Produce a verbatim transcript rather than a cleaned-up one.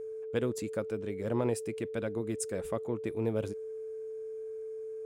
vedoucí katedry germanistiky Pedagogické fakulty univerzity